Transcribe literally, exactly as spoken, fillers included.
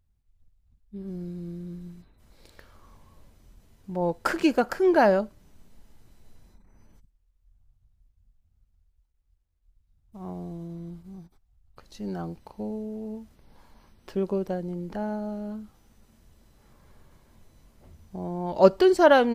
음, 뭐 크기가 큰가요? 어, 크진 않고 들고 다닌다. 어, 어떤 사람